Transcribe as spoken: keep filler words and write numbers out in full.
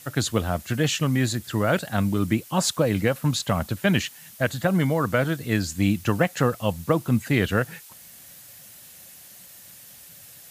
Circus will have traditional music throughout and will be As Gaeilge from start to finish. Now, to tell me more about it is the director of Broken Theatre,